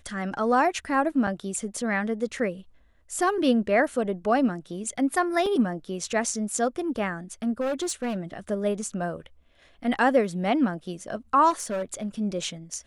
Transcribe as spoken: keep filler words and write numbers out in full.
time, a large crowd of monkeys had surrounded the tree, some being barefooted boy monkeys and some lady monkeys dressed in silken gowns and gorgeous raiment of the latest mode, and others men monkeys of all sorts and conditions.